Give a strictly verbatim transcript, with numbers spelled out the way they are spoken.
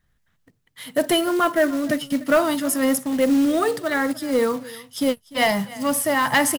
Eu tenho uma pergunta aqui que provavelmente você vai responder muito melhor do que eu, que, que é, você, a- assim,